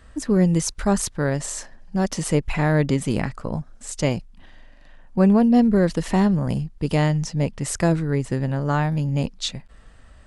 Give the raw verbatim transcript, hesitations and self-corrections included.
As we're in this prosperous, not to say paradisiacal, state, when one member of the family began to make discoveries of an alarming nature,